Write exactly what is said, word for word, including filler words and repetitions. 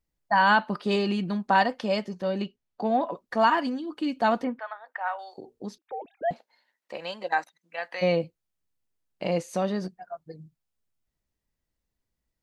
Tá, porque ele não para quieto, então ele com clarinho que ele estava tentando arrancar o os pontos, né. Tem nem graça, esse gato é é só Jesus na causa dele.